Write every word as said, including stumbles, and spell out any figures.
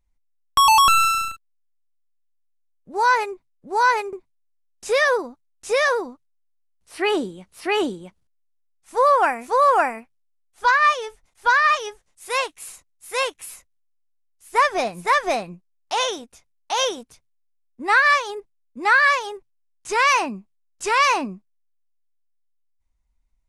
One, one, two, two, three, three, four, four, five, five, six, six, seven, seven, eight, eight, nine, nine, ten, ten.